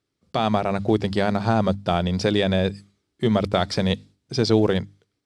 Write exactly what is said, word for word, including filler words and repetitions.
päämääränä kuitenkin aina häämöttää, niin se lienee ymmärtääkseni se suurin